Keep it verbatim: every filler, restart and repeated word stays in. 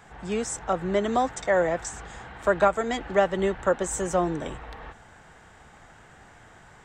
Use of minimal tariffs for government revenue purposes only.